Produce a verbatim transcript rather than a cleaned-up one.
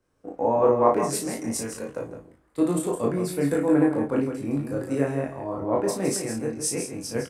और वापस इसमें इंसर्ट करता हूँ। तो दोस्तों अभी इस फिल्टर को मैंने प्रॉपर्ली क्लीन कर दिया है और वापस मैं इसके अंदर इसे इंसर्ट